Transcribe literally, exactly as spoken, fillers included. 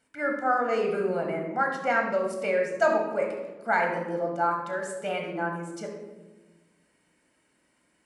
"Pure parlez-vous, and march down those stairs double quick," cried the little doctor, standing on his tip